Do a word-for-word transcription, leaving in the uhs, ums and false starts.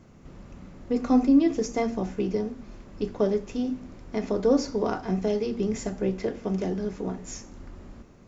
We continue to stand for freedom, equality, and for those who are unfairly being separated from their loved ones.